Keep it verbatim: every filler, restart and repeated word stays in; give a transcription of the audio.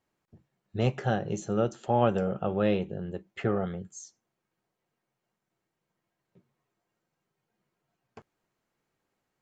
Mecca is a lot farther away than the Pyramids.